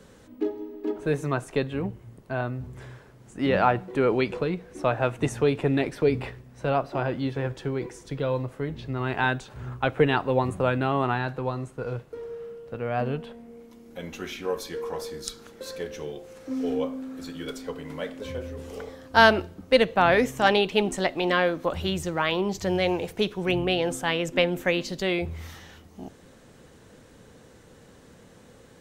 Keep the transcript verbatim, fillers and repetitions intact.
So this is my schedule. Um, yeah, I do it weekly. So I have this week and next week set up. So I usually have two weeks to go on the fridge, and then I add, I print out the ones that I know, and I add the ones that are that are added. And Trish, you're obviously across his schedule, or is it you that's helping make the schedule? Or? Um, bit of both. I need him to let me know what he's arranged, and then if people ring me and say, is Ben free to do